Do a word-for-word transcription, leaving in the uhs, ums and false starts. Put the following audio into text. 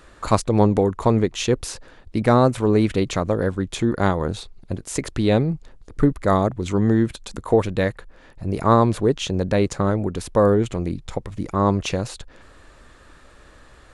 Custom on-board convict ships, the guards relieved each other every two hours, and at six p m the poop guard was removed to the quarter-deck, and the arms which, in the daytime, were disposed on the top of the arm-chest,